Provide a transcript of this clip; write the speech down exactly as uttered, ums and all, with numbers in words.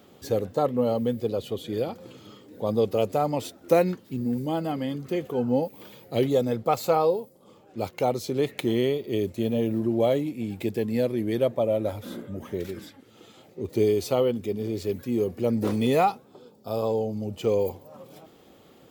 Insertar nuevamente la sociedad cuando tratamos tan inhumanamente como había en el pasado las cárceles que eh, tiene el Uruguay y que tenía Rivera para las mujeres. Ustedes saben que en ese sentido el Plan Dignidad ha dado mucho